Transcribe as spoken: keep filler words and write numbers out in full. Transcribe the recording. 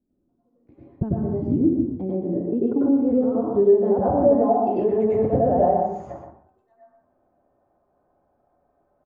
Par la suite, elle y conduira de ma part blanc et de la valse.